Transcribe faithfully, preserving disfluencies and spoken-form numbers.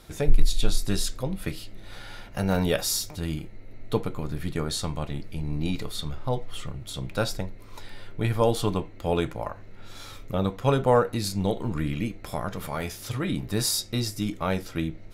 I think it's just this config. And then yes, the topic of the video is somebody in need of some help from some testing. We have also the polybar. Now the polybar is not really part of i three. This is the i three